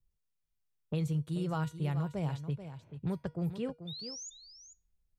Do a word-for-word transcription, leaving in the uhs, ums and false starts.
Ensin kiivaasti ja nopeasti, mutta kun kiu...